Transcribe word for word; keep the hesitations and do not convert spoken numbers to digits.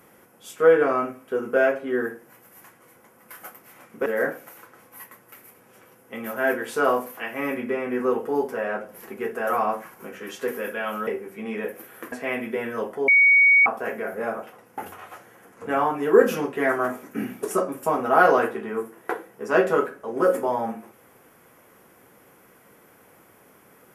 straight on to the back of your there, and you'll have yourself a handy dandy little pull tab to get that off. Make sure you stick that down right if you need it. It's handy dandy little pull tab, pop that guy out. Now on the original camera, something fun that I like to do is I took a lip balm